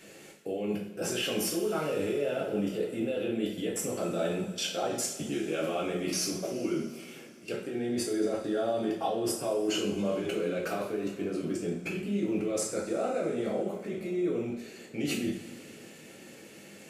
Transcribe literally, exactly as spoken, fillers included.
Und das ist schon so lange her und ich erinnere mich jetzt noch an deinen Schreibstil, der war nämlich so cool. Ich habe dir nämlich so gesagt, ja, mit Austausch und mal virtueller Kaffee, ich bin ja so ein bisschen picky und du hast gesagt, ja, da bin ich auch picky und nicht mit